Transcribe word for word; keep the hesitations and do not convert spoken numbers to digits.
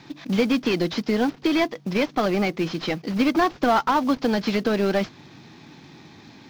Для детей до четырнадцати лет две с половиной тысячи. С девятнадцатого августа на территорию России